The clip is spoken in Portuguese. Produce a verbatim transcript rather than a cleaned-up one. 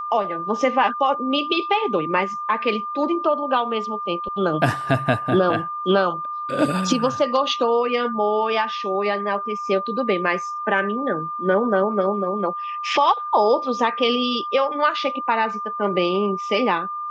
Olha, você vai, pode, me, me perdoe, mas aquele tudo em todo lugar ao mesmo tempo, não, não, não. Se você gostou e amou e achou e enalteceu, tudo bem, mas pra mim não. Não, não, não, não, não. Fora outros, aquele. Eu não achei que Parasita também, sei lá.